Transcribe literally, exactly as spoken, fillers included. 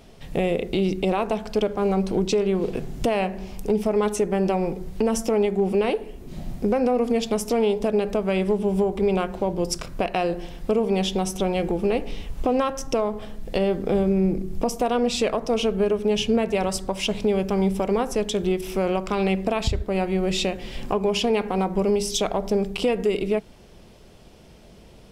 i radach, które Pan nam tu udzielił, te informacje będą na stronie głównej. Będą również na stronie internetowej w w w kropka gmina kłobuck kropka p l, również na stronie głównej. Ponadto y, y, postaramy się o to, żeby również media rozpowszechniły tą informację, czyli w lokalnej prasie pojawiły się ogłoszenia Pana Burmistrza o tym, kiedy i w jaki